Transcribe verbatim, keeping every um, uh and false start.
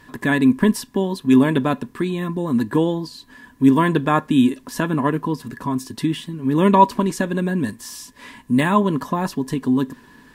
The guiding principles, we learned about the preamble and the goals, we learned about the seven articles of the Constitution, and we learned all twenty-seven amendments. Now in class we'll take a look